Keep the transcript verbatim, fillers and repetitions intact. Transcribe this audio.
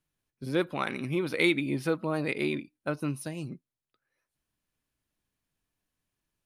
ziplining. He was eighty. He ziplined to eighty. That's insane.